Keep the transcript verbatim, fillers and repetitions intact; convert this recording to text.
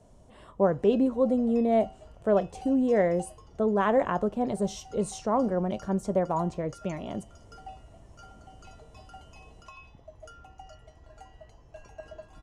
or a baby holding unit for like two years, the latter applicant is, a, is stronger when it comes to their volunteer experience.